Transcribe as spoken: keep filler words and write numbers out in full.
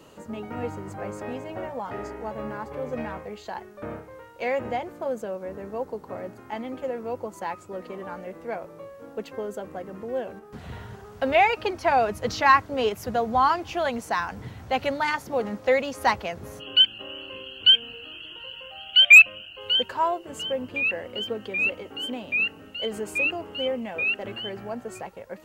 make noises by squeezing their lungs while their nostrils and mouth are shut. Air then flows over their vocal cords and into their vocal sacs located on their throat, which blows up like a balloon. American toads attract mates with a long trilling sound that can last more than thirty seconds. The call of the spring peeper is what gives it its name. It is a single clear note that occurs once a second or